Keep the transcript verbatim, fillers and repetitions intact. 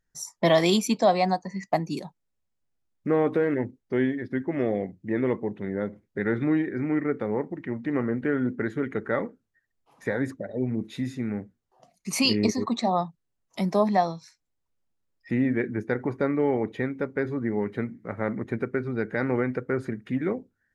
Pero de ahí sí todavía no te has expandido. No, todavía no. Estoy, estoy como viendo la oportunidad, pero es muy, es muy retador porque últimamente el precio del cacao se ha disparado muchísimo. Sí, Eh, eso he escuchado en todos lados. sí, de, de estar costando ochenta pesos, digo, ochenta, ajá, ochenta pesos de acá, noventa pesos el kilo.